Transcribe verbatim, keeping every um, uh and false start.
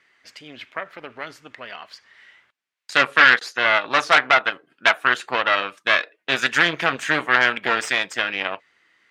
teams prep for the rest of the playoffs. So first, uh, let's talk about the that first quote of that. It was a dream come true for him to go to San Antonio.